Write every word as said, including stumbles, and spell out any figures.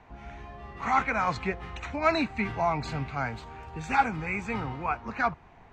Crocodiles get twenty feet long sometimes. Is that amazing or what? Look how